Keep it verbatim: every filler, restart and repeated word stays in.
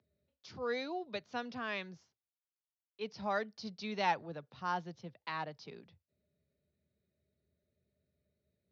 True, but sometimes it's hard to do that with a positive attitude.